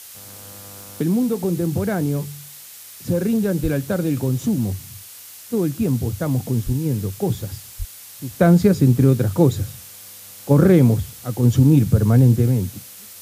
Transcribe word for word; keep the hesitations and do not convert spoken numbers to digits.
El mundo contemporáneo se rinde ante el altar del consumo. Todo el tiempo estamos consumiendo cosas, sustancias entre otras cosas. Corremos a consumir permanentemente.